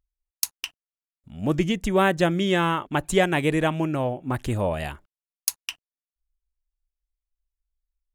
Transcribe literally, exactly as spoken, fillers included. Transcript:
Muthigiti wa Jamia matianagirira muno makihoya.